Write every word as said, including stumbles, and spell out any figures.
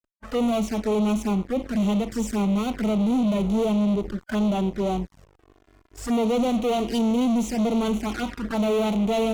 Tim yang satu ini sanggup terhadap sesama terlebih bagi yang membutuhkan bantuan. Semoga bantuan ini bisa bermanfaat kepada warga yang